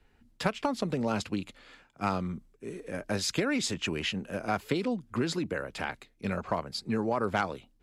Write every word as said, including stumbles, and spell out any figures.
touched on something last week, um, a scary situation, a fatal grizzly bear attack in our province near Water Valley.